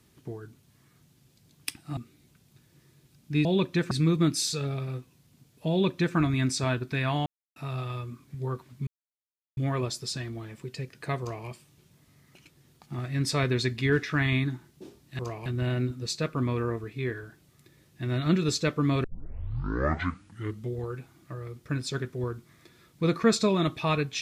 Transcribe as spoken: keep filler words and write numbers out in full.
board. Um, these all look different. These movements uh, all look different on the inside, but they all uh, work more or less the same way. If we take the cover off, uh, inside there's a gear train, and then the stepper motor over here. And then under the stepper motor, a board, or a printed circuit board, with a crystal and a potted